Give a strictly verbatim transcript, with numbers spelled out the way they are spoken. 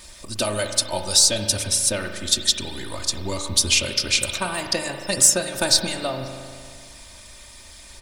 the director of the Centre for Therapeutic Story Writing. Welcome to the show, Tricia. Hi, Dale. Thanks for inviting me along.